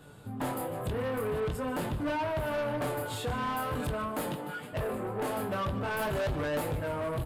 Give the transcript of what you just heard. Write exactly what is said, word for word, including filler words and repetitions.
There is a light shines on everyone, no matter where they know.